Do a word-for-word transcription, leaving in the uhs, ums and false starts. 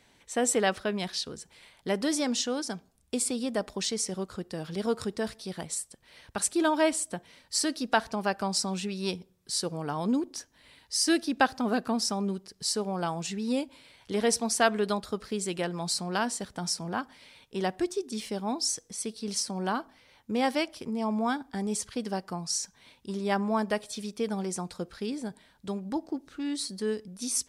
Ça, c'est la première chose. La deuxième chose, essayez d'approcher ces recruteurs, les recruteurs qui restent. Parce qu'il en reste. Ceux qui partent en vacances en juillet seront là en août. Ceux qui partent en vacances en août seront là en juillet. Les responsables d'entreprise également sont là, certains sont là. Et la petite différence, c'est qu'ils sont là, mais avec néanmoins un esprit de vacances. Il y a moins d'activités dans les entreprises, donc beaucoup plus de disponibilité